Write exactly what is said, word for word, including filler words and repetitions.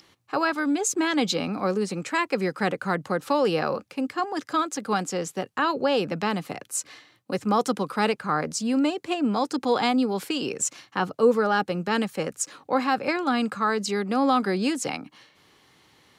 However, mismanaging or losing track of your credit card portfolio can come with consequences that outweigh the benefits. With multiple credit cards, you may pay multiple annual fees, have overlapping benefits, or have airline cards you're no longer using.